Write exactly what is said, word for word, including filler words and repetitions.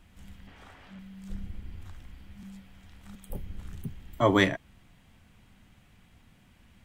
Oh wait.